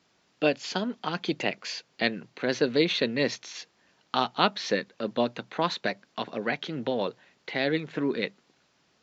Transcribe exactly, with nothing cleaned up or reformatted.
But some architects and preservationists are upset about the prospect of a wrecking ball tearing through it.